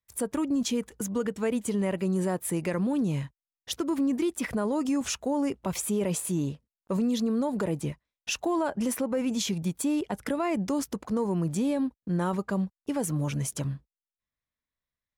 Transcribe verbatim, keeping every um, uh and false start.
сотрудничает с благотворительной организацией «Гармония», чтобы внедрить технологию в школы по всей России. В Нижнем Новгороде школа для слабовидящих детей открывает доступ к новым идеям, навыкам и возможностям.